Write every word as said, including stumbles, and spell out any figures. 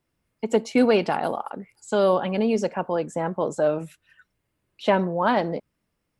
it's a two-way dialogue. So I'm going to use a couple examples of gem one.